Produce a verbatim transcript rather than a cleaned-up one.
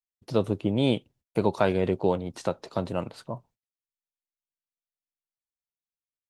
ってた時に、結構海外旅行に行ってたって感じなんですか？